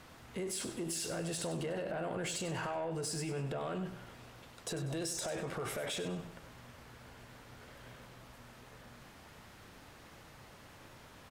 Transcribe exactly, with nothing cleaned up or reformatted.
It's, it's, I just don't get it. I don't understand how this is even done to this type of perfection.